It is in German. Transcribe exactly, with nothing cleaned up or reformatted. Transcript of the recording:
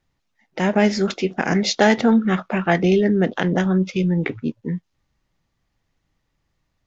Dabei sucht die Veranstaltung nach Parallelen mit anderen Themengebieten.